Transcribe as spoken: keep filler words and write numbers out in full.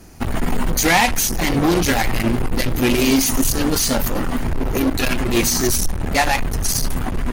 Drax and Moondragon that released the Silver Surfer in turn releases Galactus.